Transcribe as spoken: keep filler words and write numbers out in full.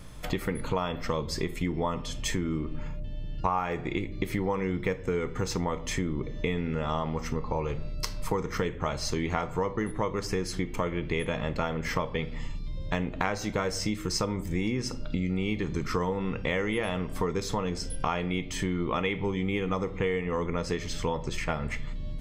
different client drops if you want to buy the, if you want to get the Presto Mark two in um, whatchamacallit, for the trade price. So you have robbery in progress, data sweep, targeted data, and diamond shopping. And as you guys see, for some of these you need the drone area, and for this one is I need to enable you need another player in your organization to launch this challenge.